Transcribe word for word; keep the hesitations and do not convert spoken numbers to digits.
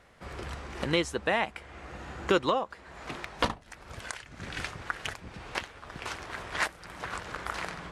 And there's the back. Good look.